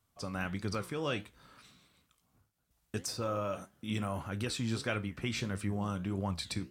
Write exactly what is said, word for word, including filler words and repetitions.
on that, because I feel like it's uh you know I guess you just got to be patient if you want to do one to two